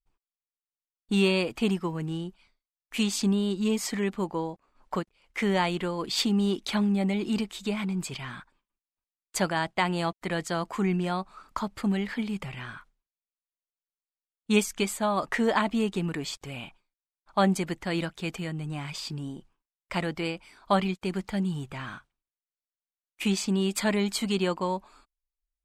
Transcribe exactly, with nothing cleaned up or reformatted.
이에 데리고 오니 귀신이 예수를 보고 곧 그 아이로 심히 경련을 일으키게 하는지라. 저가 땅에 엎드러져 굴며 거품을 흘리더라. 예수께서 그 아비에게 물으시되 언제부터 이렇게 되었느냐 하시니 가로되 어릴 때부터니이다. 귀신이 저를 죽이려고